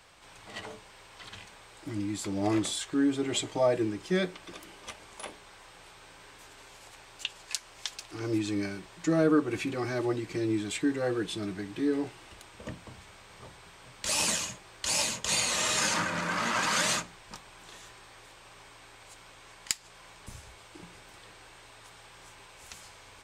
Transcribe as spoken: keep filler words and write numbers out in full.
I'm going to use the long screws that are supplied in the kit. I'm using a driver, but if you don't have one, you can use a screwdriver. It's not a big deal.